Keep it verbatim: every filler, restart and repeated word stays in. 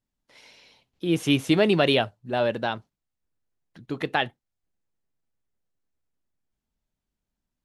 Y sí, sí me animaría, la verdad. ¿Tú tú qué tal?